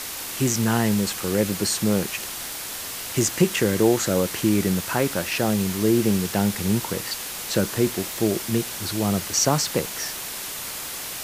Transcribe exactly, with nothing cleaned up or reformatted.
His name was forever besmirched. His picture had also appeared in the paper showing him leaving the Duncan inquest, so people thought Mick was one of the suspects.